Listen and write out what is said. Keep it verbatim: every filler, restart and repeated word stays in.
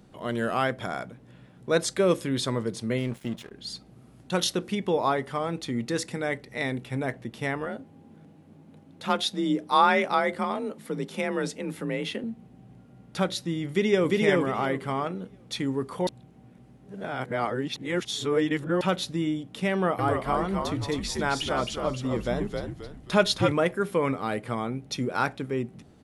on your iPad. Let's go through some of its main features. Touch the people icon to disconnect and connect the camera. Touch the eye icon for the camera's information. Touch the video, video camera video. icon to record. Touch the camera icon to take snapshots of the event. Touch the microphone icon to activate